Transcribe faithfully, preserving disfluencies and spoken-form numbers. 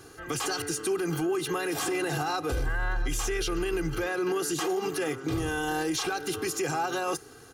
Was dachtest du denn, wo ich meine Zähne habe? Ich seh schon, in dem Battle muss ich umdecken. Ich schlag dich, bis die Haare aus